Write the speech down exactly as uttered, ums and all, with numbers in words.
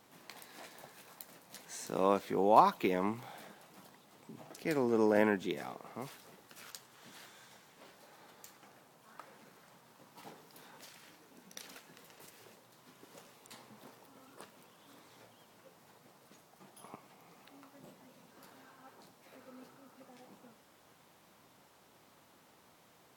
So if you walk him, get a little energy out, huh?